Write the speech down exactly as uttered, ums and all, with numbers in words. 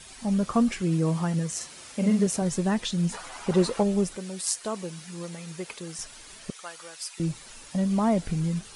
On the contrary, Your Highness, in indecisive actions, it is always the most stubborn who remain victors, replied Raevsky, and in my opinion,